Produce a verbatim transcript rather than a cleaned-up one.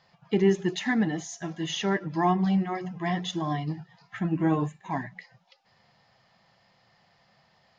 It is the terminus of the short Bromley North Branch Line from Grove Park.